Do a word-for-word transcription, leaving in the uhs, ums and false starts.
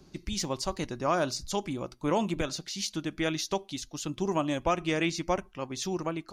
piisavalt sagedad ja ajaliselt sobivad. Kui rongi peal saaks istuda Bialystokis, kus on turvaline pargi- ja reisiparkla või suur valik